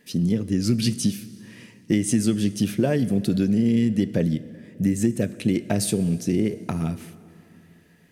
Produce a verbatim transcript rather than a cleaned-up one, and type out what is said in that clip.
finir des objectifs. Et ces objectifs-là, ils vont te donner des paliers, des étapes clés à surmonter, à